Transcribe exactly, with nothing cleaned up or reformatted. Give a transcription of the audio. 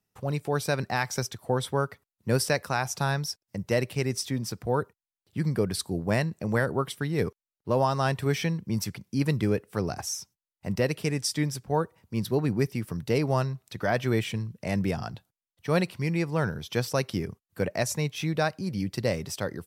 twenty-four seven access to coursework, no set class times, and dedicated student support, you can go to school when and where it works for you. Low online tuition means you can even do it for less. And dedicated student support means we'll be with you from day one to graduation and beyond. Join a community of learners just like you. Go to s n h u dot e d u today to start your